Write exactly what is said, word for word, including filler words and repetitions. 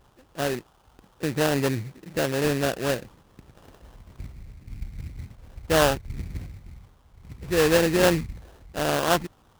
I sometimes I'm done it in that way. So, so then again, uh,